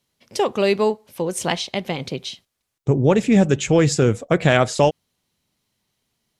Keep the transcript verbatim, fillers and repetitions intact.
talkglobal forward slash advantage. But what if you have the choice of, okay, I've solved